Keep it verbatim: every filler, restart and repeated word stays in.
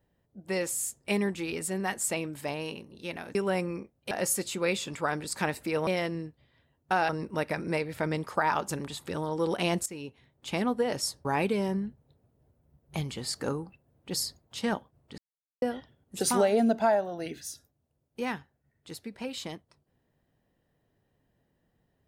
this energy is in that same vein, you know, feeling a situation where I'm just kind of feeling in, um, like I'm, maybe if I'm in crowds and I'm just feeling a little antsy, channel this right in and just go, just chill, just chill. Just fine. Lay in the pile of leaves. Yeah. Just be patient.